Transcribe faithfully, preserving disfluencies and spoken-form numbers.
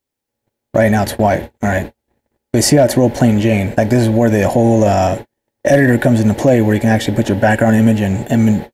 Right now it's white. All right. But see how it's real plain Jane. Like this is where the whole uh, editor comes into play, where you can actually put your background image and, and